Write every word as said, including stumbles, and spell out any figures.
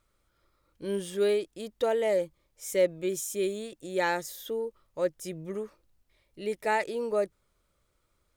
Nzoe itole sebesiyei iyasu otiblu lika inggo